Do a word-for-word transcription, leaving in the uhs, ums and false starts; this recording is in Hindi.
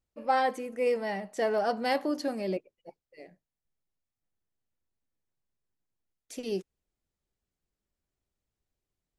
वाह, जीत गई मैं। चलो अब मैं पूछूंगी लेकिन आपसे। ठीक।